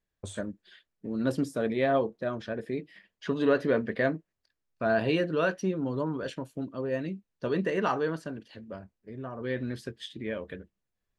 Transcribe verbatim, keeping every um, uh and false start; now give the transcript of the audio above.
عشان والناس مستغلياها وبتاع ومش عارف ايه. شوف دلوقتي بقت بكام. فهي دلوقتي الموضوع ما بقاش مفهوم قوي يعني. طب انت ايه العربيه مثلا اللي بتحبها؟ ايه العربيه اللي نفسك تشتريها او كده؟